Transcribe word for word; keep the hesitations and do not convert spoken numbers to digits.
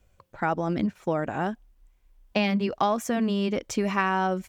problem in Florida. And you also need to have